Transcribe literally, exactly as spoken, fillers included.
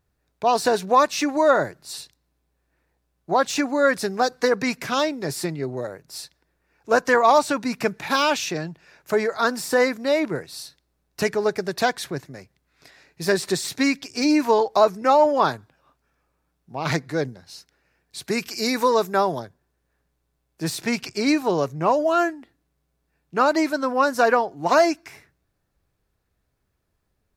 Paul says, watch your words. Watch your words and let there be kindness in your words. Let there also be compassion for your unsaved neighbors. Take a look at the text with me. He says to speak evil of no one. My goodness. Speak evil of no one. To speak evil of no one? Not even the ones I don't like?